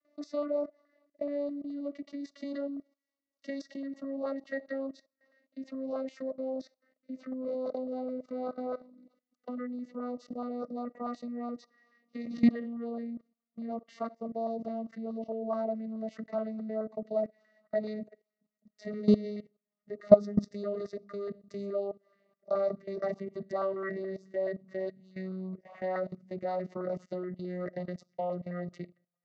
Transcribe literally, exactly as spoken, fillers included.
Minnesota, and you look at Case Keenum. Case Keenum threw a lot of checkdowns. He threw a lot of short balls. He threw uh, a lot of uh, um, underneath routes, a lot of, a lot of crossing routes. He, he didn't really, you know, chuck the ball downfield a whole lot. I mean, unless you're counting the miracle play. I mean, to me, the Cousins deal is a good deal. Uh, I think the downer is that, that you have the guy for a third year and it's all guaranteed.